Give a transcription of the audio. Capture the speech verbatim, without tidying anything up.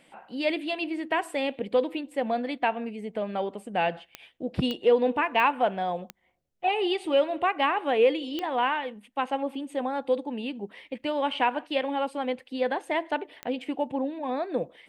E ele vinha me visitar sempre. Todo fim de semana ele estava me visitando na outra cidade. O que eu não pagava, não. É isso, eu não pagava. Ele ia lá, passava o fim de semana todo comigo. Então eu achava que era um relacionamento que ia dar certo, sabe? A gente ficou por um ano.